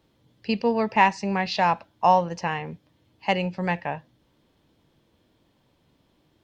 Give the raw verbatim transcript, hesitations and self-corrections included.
People were passing my shop all the time, heading for Mecca.